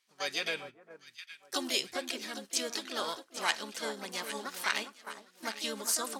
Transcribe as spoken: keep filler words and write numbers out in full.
và gia đình. Công điện Buckingham chưa tiết lộ loại ung thư mà nhà vua mắc phải, mặc dù một số